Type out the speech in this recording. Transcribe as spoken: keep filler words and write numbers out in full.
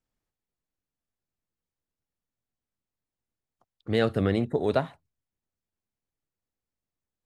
مية وتمانين فوق وتحت.